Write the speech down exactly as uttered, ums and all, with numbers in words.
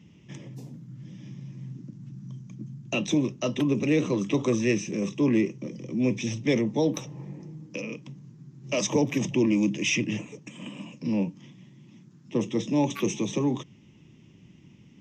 Отсюда, оттуда приехал, только здесь, в Туле, мы пятьдесят первый полк, осколки в Туле вытащили. Ну, то, что с ног, то, что с рук.